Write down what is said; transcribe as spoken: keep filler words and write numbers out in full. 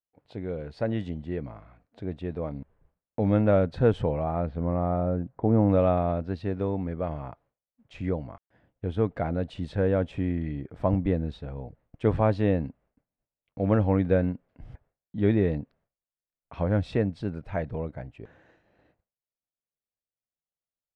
这个三级警戒嘛，这个阶段，我们的厕所啦、什么啦、公用的啦，这些都没办法去用嘛。有时候赶着骑车要去方便的时候，就发现我们的红绿灯有点好像限制的太多的感觉。